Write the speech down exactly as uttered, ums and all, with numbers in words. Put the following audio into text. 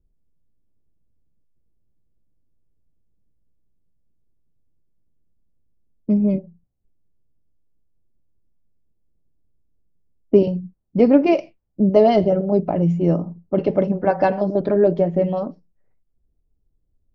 Ujú. Sí, yo creo que debe de ser muy parecido, porque por ejemplo acá nosotros lo que hacemos